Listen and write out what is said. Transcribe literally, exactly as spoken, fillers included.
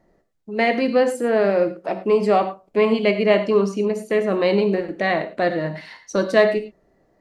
मैं भी बस अ, अपनी जॉब में ही लगी रहती हूँ, उसी में से समय नहीं मिलता है, पर सोचा कि